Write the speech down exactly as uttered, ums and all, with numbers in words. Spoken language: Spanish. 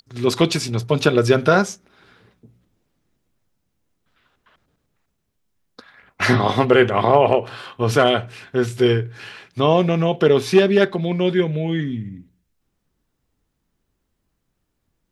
Los coches si nos ponchan las llantas. No, hombre, no. O sea, este, no, no, no, pero sí había como un odio muy,